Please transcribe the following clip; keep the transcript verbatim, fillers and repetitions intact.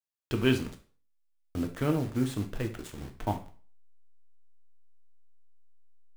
to business, and the colonel drew some papers from a pocket.